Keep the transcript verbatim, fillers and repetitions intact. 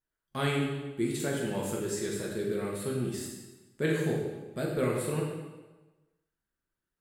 آین به هیچ وجه موافق سیاست‌های برانسون نیست. ولی خب باید برانسون